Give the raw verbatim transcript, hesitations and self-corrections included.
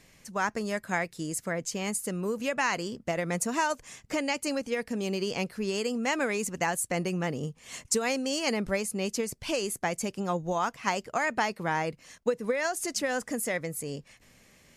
Swapping your car keys for a chance to move your body, better mental health, connecting with your community, and creating memories without spending money. Join me and embrace nature's pace by taking a walk, hike, or a bike ride with Rails to Trails Conservancy.